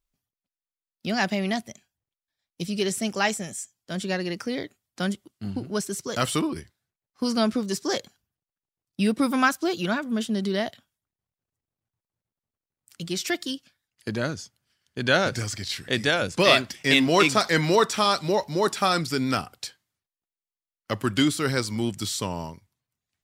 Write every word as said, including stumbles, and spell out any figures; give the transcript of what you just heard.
You don't got to pay me nothing. If you get a sync license, don't you got to get it cleared? Don't you? Mm-hmm. Who, what's the split? Absolutely. Who's going to approve the split? You approving my split? You don't have permission to do that. It gets tricky. It does. It does. It does get tricky. It does. But and, in and more time, in more time, more more times than not, a producer has moved the song